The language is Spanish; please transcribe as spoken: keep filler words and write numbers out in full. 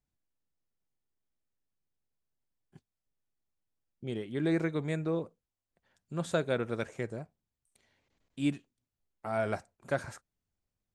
Mire, yo le recomiendo no sacar otra tarjeta, ir a las cajas